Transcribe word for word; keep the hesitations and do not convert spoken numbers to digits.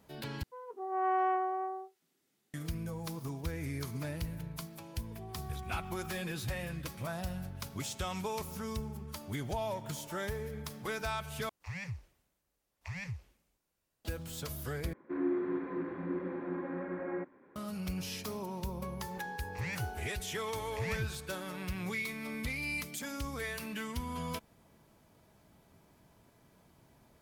You know the way of man is not within his hand to plan. We stumble through, we walk astray without your steps afraid. Unsure, it's your wisdom we need to endure.